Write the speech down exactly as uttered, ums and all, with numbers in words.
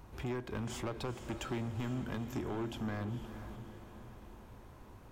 appeared and fluttered between him and the old man.